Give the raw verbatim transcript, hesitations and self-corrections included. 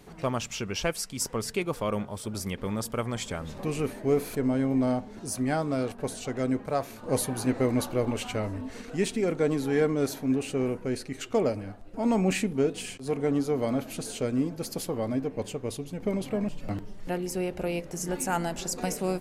Tomasz Przybyszewski z Polskiego Forum Osób z Niepełnosprawnościami. Duży wpływ mają na zmianę w postrzeganiu praw osób z niepełnosprawnościami. Jeśli organizujemy z funduszy europejskich szkolenie, ono musi być zorganizowane w przestrzeni dostosowanej do potrzeb osób z niepełnosprawnościami. Realizuję projekty zlecane przez Państwowy